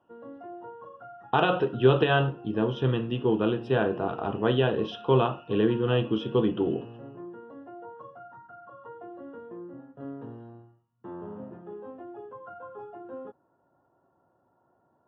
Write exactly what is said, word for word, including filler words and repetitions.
Harat joatean Idauze mendiko udaletxea eta Arbailla eskola elebiduna ikusiko ditugu.